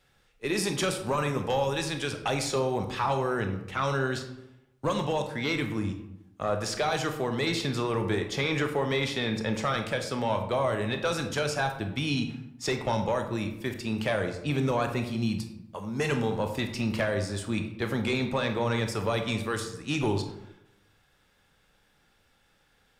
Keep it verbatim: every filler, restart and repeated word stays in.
It isn't just running the ball. It isn't just I S O and power and counters. Run the ball creatively. Uh, disguise your formations a little bit. Change your formations and try and catch them off guard. And it doesn't just have to be Saquon Barkley, fifteen carries, even though I think he needs a minimum of fifteen carries this week. Different game plan going against the Vikings versus the Eagles.